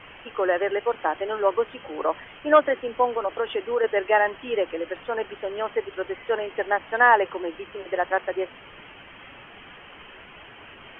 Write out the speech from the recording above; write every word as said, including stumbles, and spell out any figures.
e averle portate in un luogo sicuro. Inoltre si impongono procedure per garantire che le persone bisognose di protezione internazionale, come vittime della tratta di esseri